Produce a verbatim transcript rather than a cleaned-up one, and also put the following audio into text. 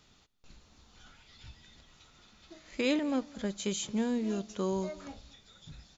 фильмы про чечню ютуб